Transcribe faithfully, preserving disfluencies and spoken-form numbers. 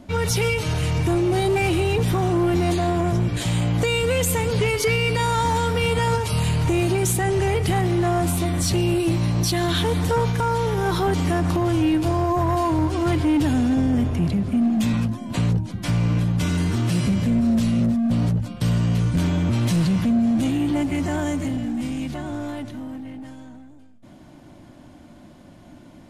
मुझे तुम नहीं भूलना, तेरे संग जीना मेरा, तेरे संग ढलना सच्ची चाहतों का होता कोई मोल ना। तेरे बिन तेरे बिन तेरे बिन नहीं लगदा दिल मेरा।